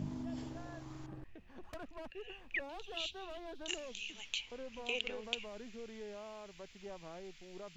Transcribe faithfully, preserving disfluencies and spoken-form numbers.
अरे भाई कहाँ से आते भाई ऐसे लोग? अरे बाप रे भाई बारिश हो रही है यार, बच गया भाई पूरा।